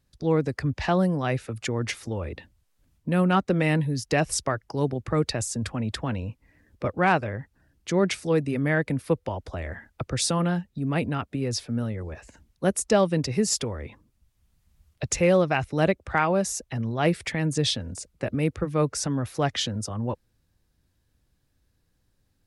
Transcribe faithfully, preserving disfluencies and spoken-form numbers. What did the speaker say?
explore the compelling life of George Floyd. No, not the man whose death sparked global protests in twenty twenty, but rather George Floyd, the American football player, a persona you might not be as familiar with. Let's delve into his story. A tale of athletic prowess and life transitions that may provoke some reflections on what